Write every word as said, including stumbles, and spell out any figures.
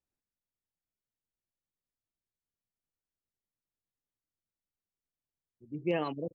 دي فيها امراض